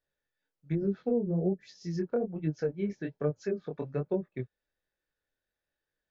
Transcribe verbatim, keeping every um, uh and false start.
Безусловно, общность языка будет содействовать процессу подготовки